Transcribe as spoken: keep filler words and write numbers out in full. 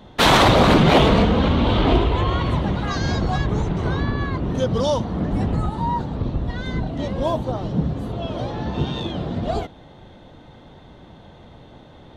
Quebrou? Quebrou! Quebrou, cara!